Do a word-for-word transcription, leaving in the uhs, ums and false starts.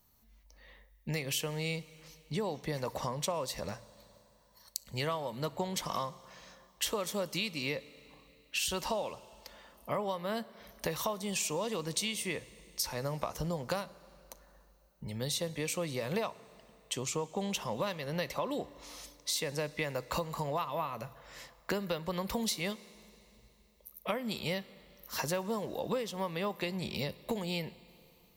那个声音又变得狂躁起来。你让我们的工厂彻彻底底湿透了，而我们得耗尽所有的积蓄才能把它弄干。你们先别说颜料，就说工厂外面的那条路，现在变得坑坑洼洼的，根本不能通行。而你还在问我为什么没有给你供应